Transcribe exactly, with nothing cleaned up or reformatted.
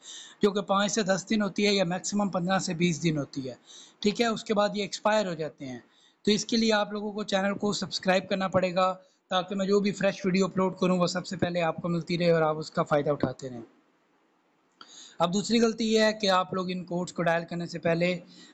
जो कि पाँच से दस दिन होती है या मैक्सिमम पंद्रह से बीस दिन होती है, ठीक है। उसके बाद ये एक्सपायर हो जाते हैं। तो इसके लिए आप लोगों को चैनल को सब्सक्राइब करना पड़ेगा ताकि मैं जो भी फ्रेश वीडियो अपलोड करूँ वो सबसे पहले आपको मिलती रहे और आप उसका फ़ायदा उठाते रहें। अब दूसरी गलती ये है कि आप लोग इन कोड्स को डायल करने से पहले